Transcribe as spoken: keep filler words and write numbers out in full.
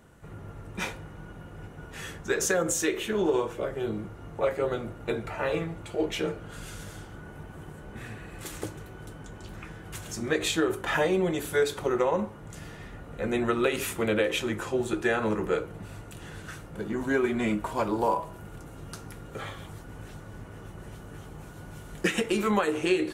Does that sound sexual or fucking like I'm in, in pain, torture? It's a mixture of pain when you first put it on and then relief when it actually cools it down a little bit. But you really need quite a lot. Even my head